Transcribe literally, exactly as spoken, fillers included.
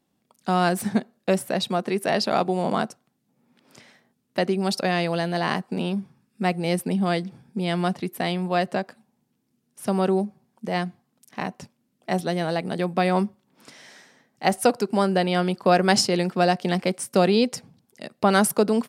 az összes matricás albumomat. Pedig most olyan jó lenne látni, megnézni, hogy milyen matricáim voltak. Szomorú, de hát ez legyen a legnagyobb bajom. Ezt szoktuk mondani, amikor mesélünk valakinek egy sztorit, panaszkodunk